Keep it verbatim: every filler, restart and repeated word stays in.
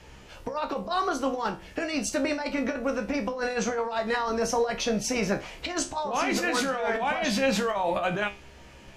Barack Obama's the one who needs to be making good with the people in Israel right now in this election season. His policies. Why is Israel? Why is Israel? Uh,